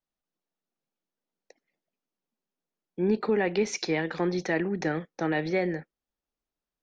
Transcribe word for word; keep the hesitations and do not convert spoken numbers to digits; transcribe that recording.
Nicolas Ghesquière grandit à Loudun, dans la Vienne.